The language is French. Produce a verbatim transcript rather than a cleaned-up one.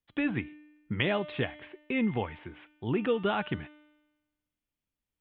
It's busy. Mail checks, invoices, legal documents.